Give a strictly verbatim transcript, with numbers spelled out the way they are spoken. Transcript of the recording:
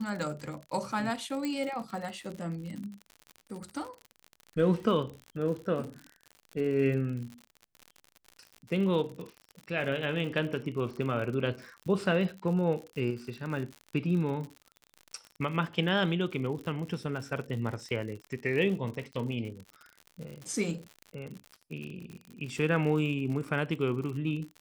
al otro. Ojalá lloviera, ojalá yo también. ¿Te gustó? Me gustó, me gustó. Eh, tengo, claro, a mí me encanta tipo el tema de verduras. ¿Vos sabés cómo eh, se llama el primo? M- más que nada, a mí lo que me gustan mucho son las artes marciales. Te, te doy un contexto mínimo. Eh, Sí. eh, y, y yo era muy, muy fanático de Bruce Lee.